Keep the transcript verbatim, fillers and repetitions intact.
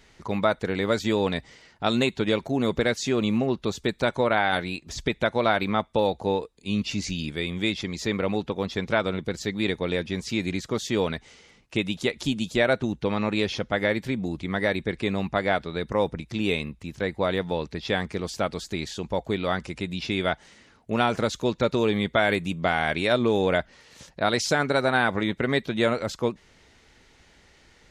combattere l'evasione al netto di alcune operazioni molto spettacolari, spettacolari ma poco incisive. Invece mi sembra molto concentrato nel perseguire con le agenzie di riscossione che dichi- chi dichiara tutto ma non riesce a pagare i tributi, magari perché non pagato dai propri clienti, tra i quali a volte c'è anche lo Stato stesso, un po' quello anche che diceva un altro ascoltatore, mi pare, di Bari. Allora, Alessandra da Napoli, mi permetto di ascoltare.